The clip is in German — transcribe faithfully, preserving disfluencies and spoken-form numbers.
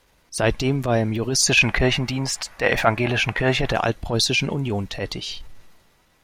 Seitdem war er im juristischen Kirchendienst der Evangelischen Kirche der Altpreußischen Union tätig.